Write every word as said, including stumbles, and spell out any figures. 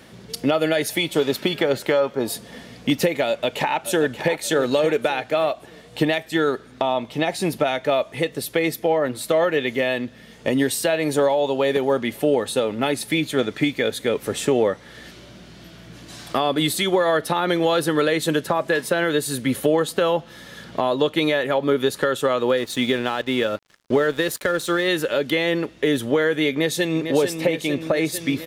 Another nice feature of this Picoscope is you take a, a captured picture, load it back up, connect your um, connections back up, hit the space bar and start it again, and your settings are all the way they were before. So nice feature of the Picoscope for sure. Uh, but you see where our timing was in relation to top dead center. This is before still. Uh, looking at, I'll move this cursor out of the way so you get an idea. Where this cursor is, again, is where the ignition, ignition was taking ignition, place ignition,